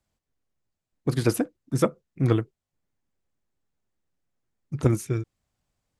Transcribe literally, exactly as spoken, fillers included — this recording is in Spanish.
¿Me escuchaste? ¿Listo? Dale. Entonces,